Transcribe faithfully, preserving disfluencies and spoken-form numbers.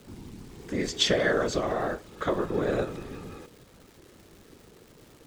these chairs are covered with